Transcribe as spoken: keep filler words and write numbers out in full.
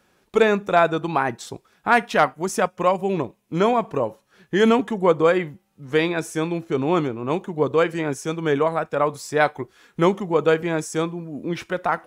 para a entrada do Madison. Ah, Thiago, você aprova ou não? Não aprovo. E não que o Godoy venha sendo um fenômeno, não que o Godoy venha sendo o melhor lateral do século, não que o Godoy venha sendo um espetáculo.